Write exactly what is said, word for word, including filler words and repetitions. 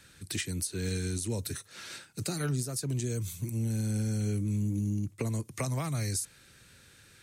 tysięcy złotych. Ta realizacja będzie plano, planowana jest